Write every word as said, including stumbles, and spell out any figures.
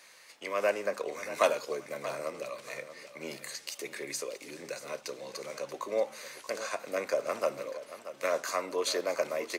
いまだになんかまだこうなんかなんだろうね見に来てくれる人がいるんだなって思うとなんか僕もなんかなんか何なんだろうなんか感動してなんか泣いて